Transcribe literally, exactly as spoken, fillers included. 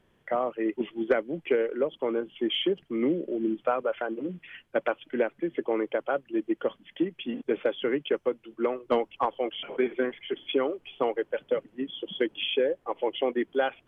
Et je vous avoue que lorsqu'on a ces chiffres, nous, au ministère de la Famille, la particularité, c'est qu'on est capable de les décortiquer puis de s'assurer qu'il n'y a pas de doublons. Donc, en fonction des inscriptions qui sont répertoriées sur ce guichet, en fonction des places